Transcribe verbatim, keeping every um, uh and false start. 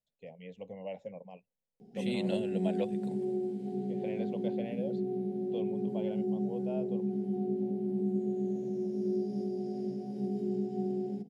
que a mí es lo que me parece normal. Lo sí, no, es lo más lógico. Que generes lo que generes, todo el mundo pague la misma cuota, todo el mundo...